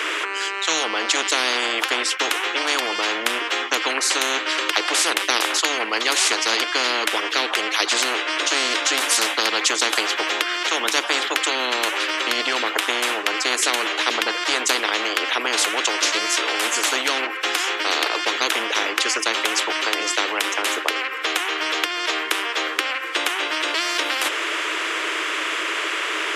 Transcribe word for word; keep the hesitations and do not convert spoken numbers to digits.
所以我们就在 Facebook， 因为我们的公司还不是很大，所以我们要选择一个广告平台，就是最最值得的就在 Facebook。所以我们在 Facebook 做 video marketing， 我们介绍他们的店在哪里，他们有什么种裙子，我们只是用呃广告平台，就是在 Facebook 跟 Instagram 这样子吧。